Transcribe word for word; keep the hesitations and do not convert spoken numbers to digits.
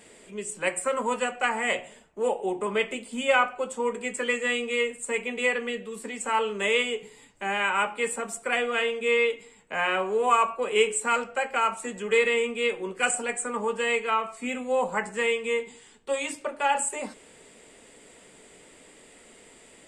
में सिलेक्शन हो जाता है वो ऑटोमेटिक ही आपको छोड़ के चले जाएंगे। सेकंड ईयर में दूसरी साल नए आपके सब्सक्राइब आएंगे, वो आपको एक साल तक आपसे जुड़े रहेंगे, उनका सिलेक्शन हो जाएगा, फिर वो हट जाएंगे। तो इस प्रकार से